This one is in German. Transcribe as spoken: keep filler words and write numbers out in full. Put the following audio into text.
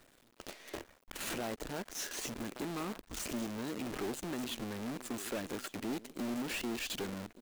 Freitags sieht man immer Muslime in großen Menschenmengen zum Freitagsgebet in die Moschee strömen.